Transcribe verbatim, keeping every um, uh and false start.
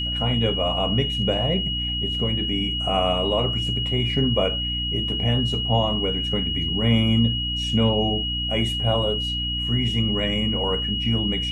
kind of a, a mixed bag. It's going to be uh, a lot of precipitation, but it depends upon whether it's going to be rain, snow, ice pellets, freezing rain, or a congealed mixture.